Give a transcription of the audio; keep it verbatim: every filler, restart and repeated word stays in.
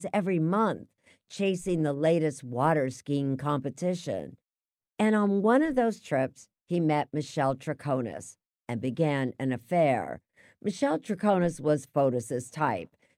every month chasing the latest water skiing competition. And on one of those trips, he met Michelle Troconis and began an affair. Michelle Troconis was Fotis's type.